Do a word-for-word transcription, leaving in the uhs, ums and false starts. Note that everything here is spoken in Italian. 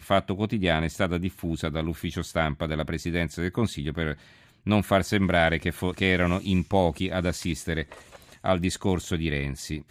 Fatto Quotidiano è stata diffusa dall'ufficio stampa della Presidenza del Consiglio per non far sembrare che, fo- che erano in pochi ad assistere al discorso di Renzi.